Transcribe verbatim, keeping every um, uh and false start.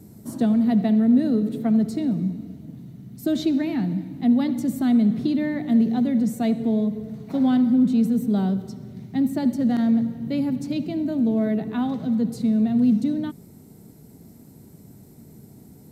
stone had been removed from the tomb. So she ran and went to Simon Peter and the other disciple, the one whom Jesus loved, and said to them, "They have taken the Lord out of the tomb, and we do not